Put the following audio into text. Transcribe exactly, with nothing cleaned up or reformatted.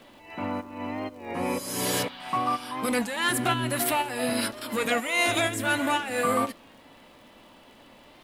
When I dance by the fire, where the rivers run wild,